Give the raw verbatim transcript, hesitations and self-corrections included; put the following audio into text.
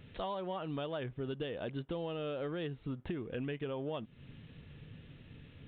That's all I want in my life for the day. I just don't want to erase the two and make it a one.